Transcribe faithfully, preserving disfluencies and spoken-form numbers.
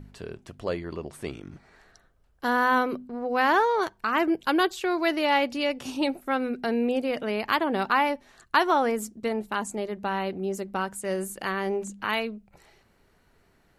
to, to play your little theme? Um, well, I'm I'm not sure where the idea came from immediately. I don't know. I I've always been fascinated by music boxes, and I